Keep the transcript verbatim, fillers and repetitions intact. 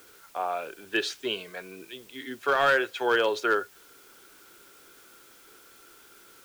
uh, this theme. And you, for our editorials, they're